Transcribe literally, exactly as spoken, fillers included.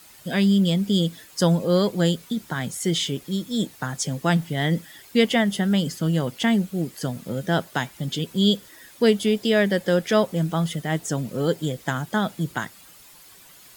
二零二一年底总额为一百四十一亿八千万元，约占全美所有债务总额的百分之一。位居第二的德州联邦学贷总额也达到一百